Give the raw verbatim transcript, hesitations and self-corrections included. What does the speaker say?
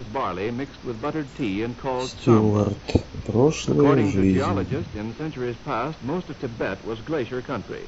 barley mixed with buttered tea and called Stewart. According to geologists, in centuries past, most of Tibet was glacier country.